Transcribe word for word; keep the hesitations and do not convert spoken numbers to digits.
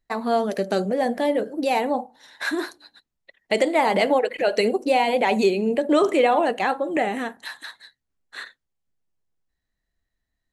cao hơn rồi từ từ mới lên tới đội quốc gia đúng không? Vậy tính ra là để vô được cái đội tuyển quốc gia để đại diện đất nước thi đấu là cả một vấn đề ha.